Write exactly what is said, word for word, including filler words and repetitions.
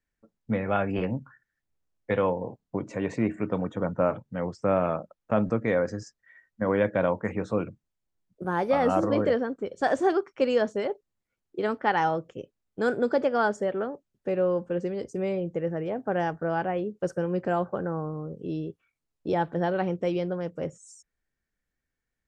me va bien, pero pucha, yo sí disfruto mucho cantar. Me gusta tanto que a veces me voy a karaoke yo solo. Vaya, eso es muy Agarro y interesante. O sea, es algo que he querido hacer, ir a un karaoke. No, nunca he llegado a hacerlo, pero, pero sí me, sí me interesaría para probar ahí, pues con un micrófono y, y a pesar de la gente ahí viéndome, pues